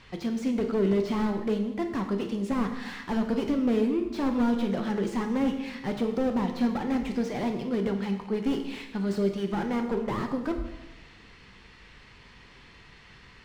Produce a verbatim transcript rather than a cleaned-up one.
Trâm xin được gửi lời chào đến tất cả quý vị thính giả và quý vị thân mến. Trong uh, chuyển động Hà Nội sáng nay, uh, chúng tôi Bảo Trâm, Võ Nam chúng tôi sẽ là những người đồng hành của quý vị. Và vừa rồi thì Võ Nam cũng đã cung cấp